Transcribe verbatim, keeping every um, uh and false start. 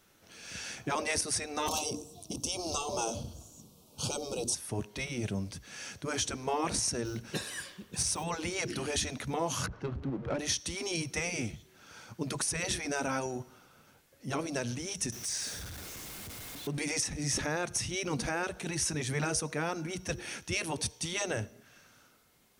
Ja, und Jesus, in, Namen, in deinem Namen kommen wir jetzt vor dir. Und du hast den Marcel so lieb, du hast ihn gemacht, du, du, er ist deine Idee. Und du siehst, wie er auch, ja, wie er leidet. Und wie sein Herz hin und her gerissen ist, weil er so gerne weiter dir dienen will.